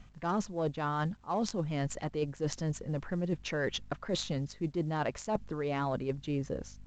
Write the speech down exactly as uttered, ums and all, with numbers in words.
The Gospel of John also hints at the existence in the primitive church of Christians who did not accept the reality of Jesus.